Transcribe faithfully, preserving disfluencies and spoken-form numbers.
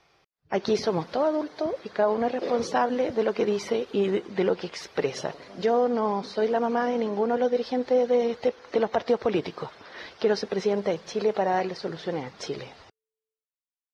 Aquí somos todos adultos y cada uno es responsable de lo que dice y de, de lo que expresa. Yo no soy la mamá de ninguno de los dirigentes de, este, de los partidos políticos. Quiero ser presidenta de Chile para darle soluciones a Chile.